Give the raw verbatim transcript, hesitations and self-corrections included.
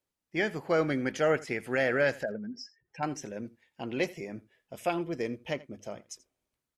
The overwhelming majority of rare earth elements, tantalum and lithium, are found within pegmatite.